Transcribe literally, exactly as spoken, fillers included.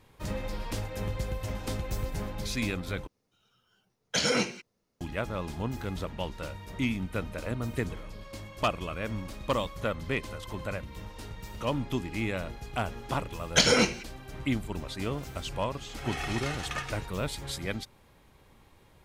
Si ens acollada al món que ens envolta i intentarem entendre-ho. Parlarem, però també t'escoltarem. Com t'ho diria, en Parla de Tot. Informació, esports, cultura, espectacles, ciència...